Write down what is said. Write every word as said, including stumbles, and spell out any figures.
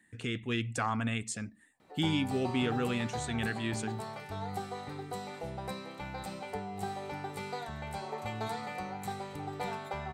the Cape League dominates, and he will be a really interesting interview. So